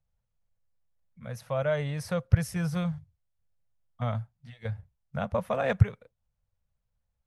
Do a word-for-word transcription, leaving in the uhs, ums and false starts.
Mas fora isso, eu preciso. Ah, diga. Não, pode falar aí.